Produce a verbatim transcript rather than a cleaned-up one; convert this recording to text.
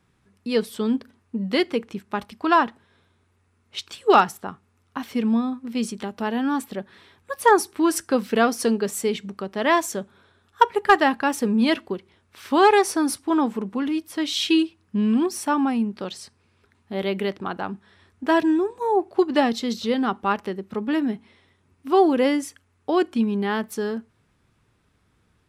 Eu sunt detectiv particular." "Știu asta," afirmă vizitatoarea noastră. "Nu ți-am spus că vreau să-mi găsești bucătăreasă? A plecat de acasă miercuri, fără să-mi spună o vorbuliță și nu s-a mai întors." "Regret, madame, dar nu mă ocup de acest gen aparte de probleme. Vă urez o dimineață